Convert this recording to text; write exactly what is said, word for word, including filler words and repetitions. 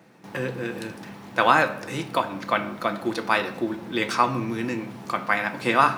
เออเออเออแต่ว่าเฮ้ยก่อนก่อนก่อนกูจะไปเดี๋ยวกูเลี้ยงข้าวมึงมื้อนึงก่อนไปนะโอเคป่ะ